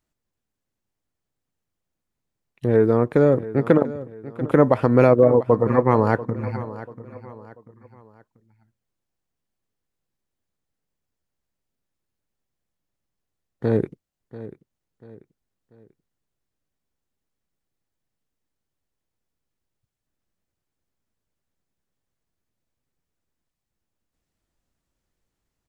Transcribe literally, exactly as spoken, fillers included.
يعني ده انا كده ممكن أب... ممكن ابقى احملها بقى وبجربها معاك ولا حاجة. أيوة.